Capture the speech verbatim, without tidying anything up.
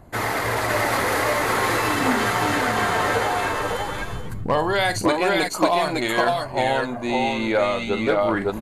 Well, we're actually well, we're in, actually the in the car here on the, on the uh, delivery. Uh,